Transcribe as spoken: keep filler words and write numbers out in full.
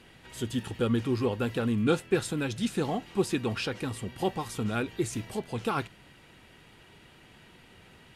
Ce titre permet aux joueurs d'incarner neuf personnages différents, possédant chacun son propre arsenal et ses propres caractères.